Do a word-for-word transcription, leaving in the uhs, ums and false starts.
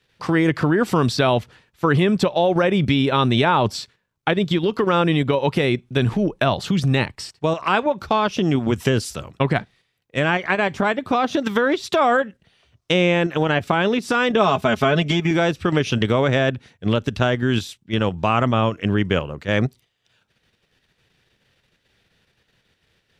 create a career for himself, for him to already be on the outs, I think you look around and you go, okay, then who else? Who's next? Well, I will caution you with this, though. Okay. And I and I tried to caution at the very start, and when I finally signed off, I finally gave you guys permission to go ahead and let the Tigers, you know, bottom out and rebuild, okay?